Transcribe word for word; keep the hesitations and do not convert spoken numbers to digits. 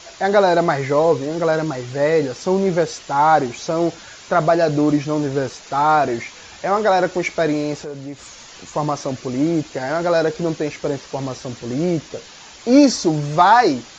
É a galera mais jovem, é a galera mais velha, são universitários, são trabalhadores não universitários, é uma galera com experiência de formação política, é uma galera que não tem experiência de formação política. Isso vai